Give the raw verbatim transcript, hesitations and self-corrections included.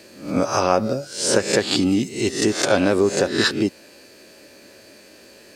arabe, Sakakini était un avocat perpétuel